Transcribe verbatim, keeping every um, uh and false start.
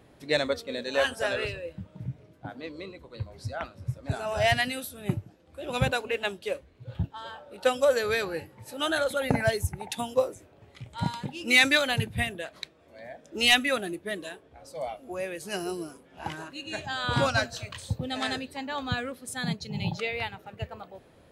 Kitu gani ambacho kinaendelea kwanza wewe? Ah mimi mimi niko kwenye mahusiano sasa. Mimi na yananihusu nini? Kwa hiyo kama kudate na mkeo. Ah nitongoze wewe. Si unaona hilo swali ni rahisi, nitongoze. Ah niambie unanipenda. Wewe? Niambie unanipenda. Ah so hapo. Wewe sina mama. Ah Gigi, uh, kuna mwana mitandao maarufu sana nchini Nigeria anafahamika kama Bob